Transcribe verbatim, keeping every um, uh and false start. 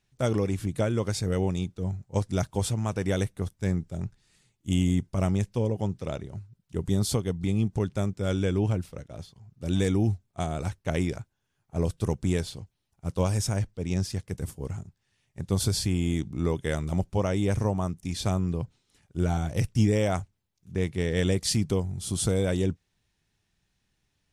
a glorificar lo que se ve bonito, o las cosas materiales que ostentan. Y para mí es todo lo contrario. Yo pienso que es bien importante darle luz al fracaso, darle luz a las caídas, a los tropiezos, a todas esas experiencias que te forjan. Entonces, si lo que andamos por ahí es romantizando la, esta idea de que el éxito sucede ayer